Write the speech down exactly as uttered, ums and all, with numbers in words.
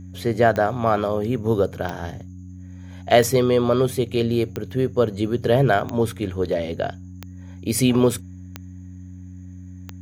सबसे ज्यादा मानव ही भुगत रहा है। ऐसे में मनुष्य के लिए पृथ्वी पर जीवित रहना मुश्किल हो जाएगा। इसी मुश्किल